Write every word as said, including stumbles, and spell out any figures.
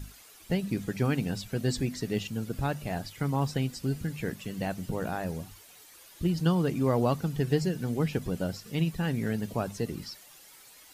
Thank you for joining us for this week's edition of the podcast from All Saints Lutheran Church in Davenport, Iowa. Please know that you are welcome to visit and worship with us anytime you're in the Quad Cities.